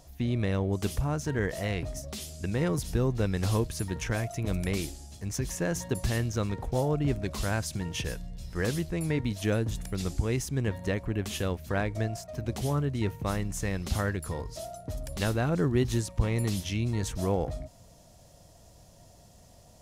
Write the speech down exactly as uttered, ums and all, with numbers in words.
female will deposit her eggs. The males build them in hopes of attracting a mate, and success depends on the quality of the craftsmanship, for everything may be judged from the placement of decorative shell fragments to the quantity of fine sand particles. Now the outer ridges play an ingenious role.